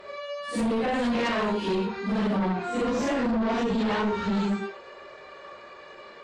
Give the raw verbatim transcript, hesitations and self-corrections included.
Ce n'est pas un karaoké, vraiment. C'est pour ça que moi je dis la reprise.